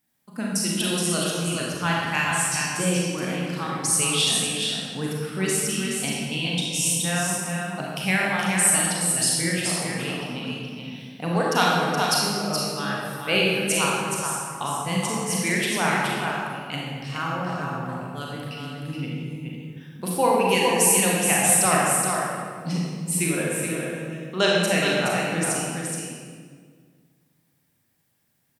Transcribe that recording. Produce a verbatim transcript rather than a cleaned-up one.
Welcome to Jules Loves Me, the podcast. Today we're in conversation with Christy and Angie Stowe of Carolina Center for Spiritual Awakening. And we're talking about two of my favorite topics, authentic spirituality and the power of our beloved community. Before we get this, you know, we got to start, start. see what I see. What I, let me tell you about Christy.